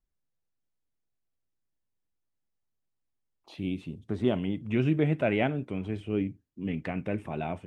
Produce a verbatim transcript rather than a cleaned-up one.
Sí, sí, pues sí, a mí, yo soy vegetariano, entonces soy, me encanta el falafel.